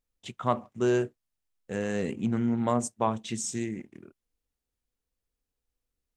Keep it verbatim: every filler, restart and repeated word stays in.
iki katlı, e, inanılmaz bahçesi,